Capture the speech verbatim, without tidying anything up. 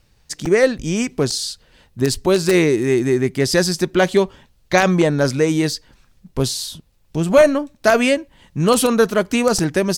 Esquivel y pues después de, de, de que se hace este plagio cambian las leyes, pues, pues bueno, está bien, no son retroactivas, el tema es